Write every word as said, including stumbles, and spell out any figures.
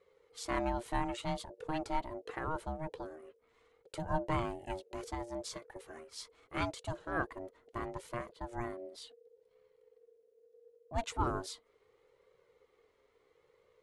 Samuel furnishes a pointed and powerful reply. To obey is better than sacrifice, and to hearken than the fat of rams. Which was,